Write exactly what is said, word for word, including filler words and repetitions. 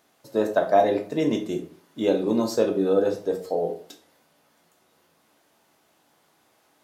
destacar el Trinity y algunos servidores default.